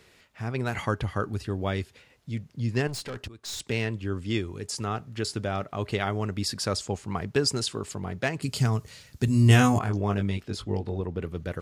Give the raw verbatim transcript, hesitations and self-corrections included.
having that heart-to-heart with your wife, you you then start to expand your view. It's not just about, okay, I want to be successful for my business or for my bank account, but now I want to make this world a little bit of a better